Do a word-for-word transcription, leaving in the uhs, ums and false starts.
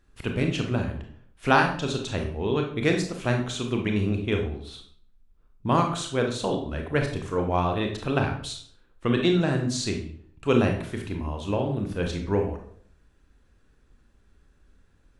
for a bench of land, flat as a table against the flanks of the ringing hills. Marks where the Salt Lake rested for a while in its collapse from an inland sea to a lake fifty miles long and thirty broad.